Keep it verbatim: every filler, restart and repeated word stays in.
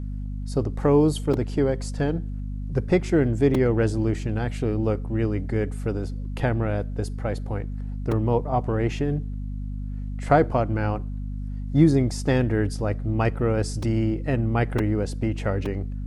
So the pros for the Q X ten, the picture and video resolution actually look really good for this camera at this price point. The remote operation, tripod mount, using standards like micro S D and micro U S B charging